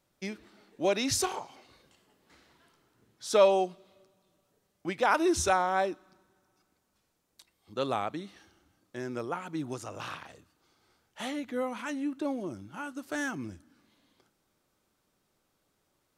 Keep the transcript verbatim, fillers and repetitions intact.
what he saw. So we got inside the lobby, and the lobby was alive. Hey, girl, how you doing? How's the family?